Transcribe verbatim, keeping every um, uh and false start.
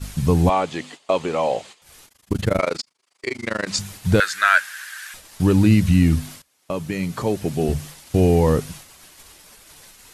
the logic of it all, because ignorance does not relieve you of being culpable for